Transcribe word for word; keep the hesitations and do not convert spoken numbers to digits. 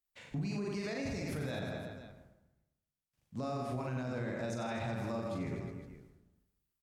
We would give anything for them. Love one another as I have loved you.